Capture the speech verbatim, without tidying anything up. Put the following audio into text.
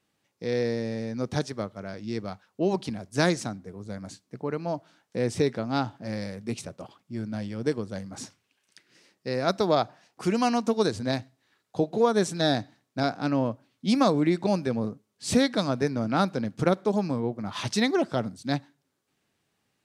の立場から言えば大きな財産でございます。でこれも成果ができたという内容でございます。あとは車のとこですね。ここはですね、あの今売り込んでも成果が出るのはなんとね、プラットフォームが動くのははちねんぐらいかかるんですね。